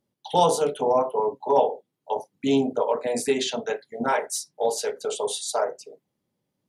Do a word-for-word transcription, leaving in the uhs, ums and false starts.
closer toward our goal of being the organization that unites all sectors of society.